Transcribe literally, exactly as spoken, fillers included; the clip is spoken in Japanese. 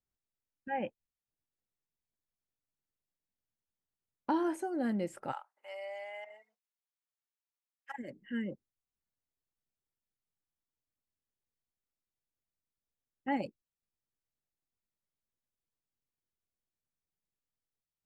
はい。ああ、そうなんですか。へえ。はい、はい。はい。